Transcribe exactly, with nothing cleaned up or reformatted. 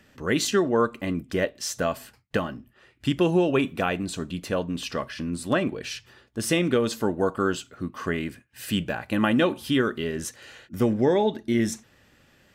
Brace your work and get stuff done. People who await guidance or detailed instructions languish. The same goes for workers who crave feedback. And my note here is the world is